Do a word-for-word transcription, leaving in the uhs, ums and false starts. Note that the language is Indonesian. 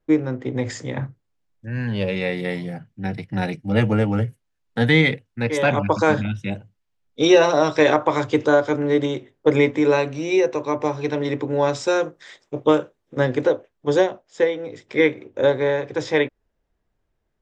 Queen nanti nextnya. Hmm, ya, ya, ya, ya. Menarik, menarik. Boleh, boleh, boleh. Nanti next Kayak time lah kita apakah bahas ya. iya eh, kayak apakah kita akan menjadi peneliti lagi atau apakah kita menjadi penguasa apa? Nah kita maksudnya saya ingin kayak, eh, kayak kita sharing